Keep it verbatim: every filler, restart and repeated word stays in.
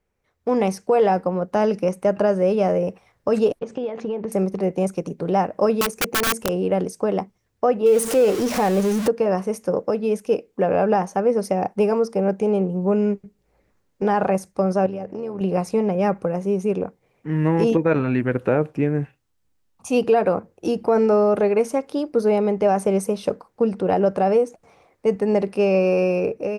una escuela como tal que esté atrás de ella de, oye, es que ya el siguiente semestre te tienes que titular, oye, es que tienes que ir a la escuela, oye, es que, hija, necesito que hagas esto, oye, es que, bla, bla, bla, ¿sabes? O sea, digamos que no tiene ninguna responsabilidad ni obligación allá, por así decirlo. No Y toda la libertad tiene. sí, claro, y cuando regrese aquí, pues obviamente va a ser ese shock cultural otra vez de tener que